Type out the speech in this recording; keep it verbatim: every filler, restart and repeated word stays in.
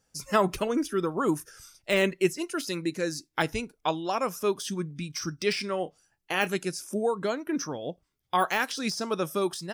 is now going through the roof. And it's interesting because I think a lot of folks who would be traditional advocates for gun control are actually some of the folks